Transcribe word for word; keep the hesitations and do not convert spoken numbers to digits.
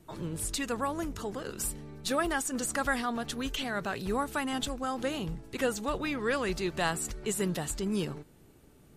to the rolling Palouse. Join us and discover how much we care about your financial well-being, because what we really do best is invest in you.